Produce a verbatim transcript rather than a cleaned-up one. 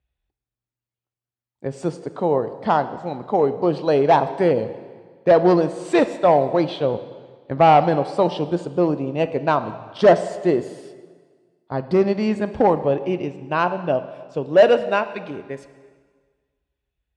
as Sister Cori, Congresswoman Cori Bush laid out there, that will insist on racial, environmental, social, disability, and economic justice. Identity is important, but it is not enough. So let us not forget this.